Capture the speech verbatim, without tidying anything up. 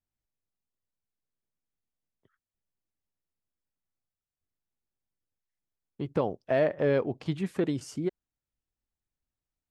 Então, é, é o que diferencia